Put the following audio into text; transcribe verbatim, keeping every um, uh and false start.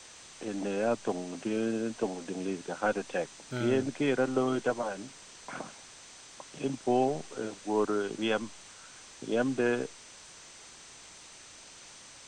in ya tong de tong ding le ka heart attack yen ke ralo taban info por riam riam de